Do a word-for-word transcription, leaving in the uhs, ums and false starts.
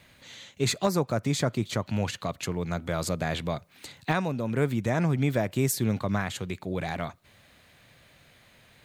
És azokat is, akik csak most kapcsolódnak be az adásba. Elmondom röviden, hogy mivel készülünk a második órára.